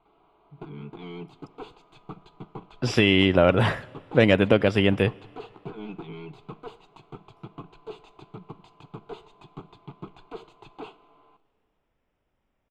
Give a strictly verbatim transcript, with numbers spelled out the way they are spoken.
Sí, la verdad. Venga, te toca, siguiente.